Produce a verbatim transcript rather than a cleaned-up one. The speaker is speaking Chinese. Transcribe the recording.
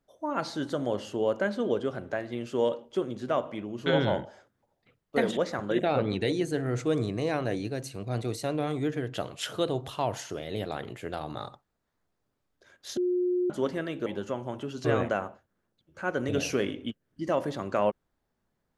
话是这么说，但是我就很担心说，就你知道，比如说哈，嗯。对，但是我想的知道你的意思是说，你那样的一个情况，就相当于是整车都泡水里了，你知道吗？昨天那个雨的状况就是这样对的啊，它的那个对。水已积到非常高。